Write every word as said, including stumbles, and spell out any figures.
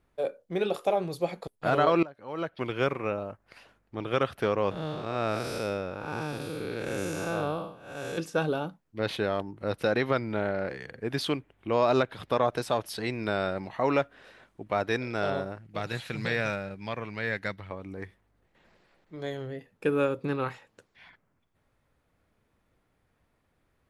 آه، مين اللي اخترع المصباح انا اقول الكهربائي؟ لك اقول لك من غير من غير اختيارات. قلت سهلة ها؟ ماشي يا عم. آه، تقريبا آه، اديسون، اللي هو قال لك اخترع تسعة وتسعين آه، محاولة، وبعدين اه آه، بعدين في المية مرة المية جابها ولا ايه؟ مية مية كده اتنين واحد.